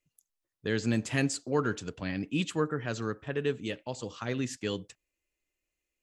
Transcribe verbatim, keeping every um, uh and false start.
There's an intense order to the plan. Each worker has a repetitive yet also highly skilled